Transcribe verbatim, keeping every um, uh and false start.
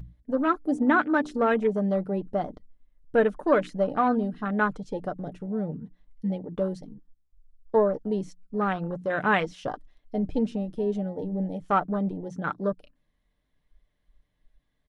The rock was not much larger than their great bed, but of course they all knew how not to take up much room, and they were dozing, or at least lying with their eyes shut, and pinching occasionally when they thought Wendy was not looking.